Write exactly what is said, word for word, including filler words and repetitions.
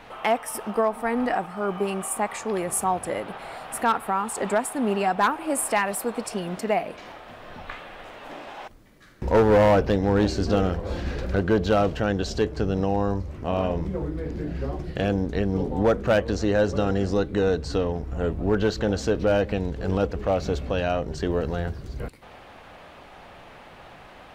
ex-girlfriend of her being sexually assaulted. Scott Frost addressed the media about his status with the team today. Overall, I think Maurice has done a, a good job trying to stick to the norm, um, and in what practice he has done, he's looked good. So uh, we're just going to sit back and, and let the process play out and see where it lands.